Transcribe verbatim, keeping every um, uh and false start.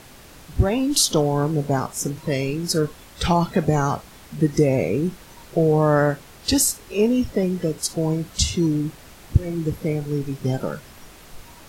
brainstorm about some things or talk about the day or just anything that's going to bring the family together.